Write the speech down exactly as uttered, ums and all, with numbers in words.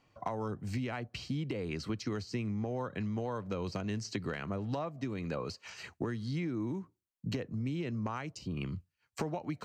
our V I P days, which you are seeing more and more of those on Instagram. I love doing those, where you get me and my team for what we